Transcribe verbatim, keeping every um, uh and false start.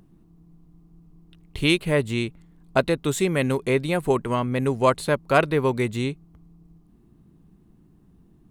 ਠੀਕ ਹੈ ਜੀ ਅਤੇ ਤੁਸੀਂ ਮੈਨੂੰ ਇਹਦੀਆਂ ਫੋਟੋਆਂ ਮੈਨੂੰ ਵਟਸਐਪ ਕਰ ਦੇਵੋਗੇ ਜੀ